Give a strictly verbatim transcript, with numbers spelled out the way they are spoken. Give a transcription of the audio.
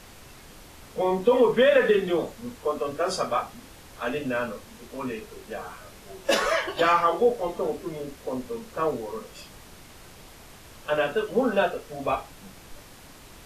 Kontong bela din nyo, kontong tan saba, alin nano, ole to jahango. Jahango kontong tumu kontong tan woro. Anata mun na ta tuba.